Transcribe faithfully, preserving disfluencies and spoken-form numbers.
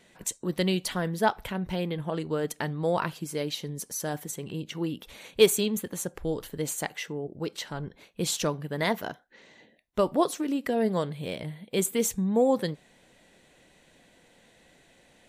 With the new Time's Up campaign in Hollywood and more accusations surfacing each week, it seems that the support for this sexual witch hunt is stronger than ever. But what's really going on here? Is this more than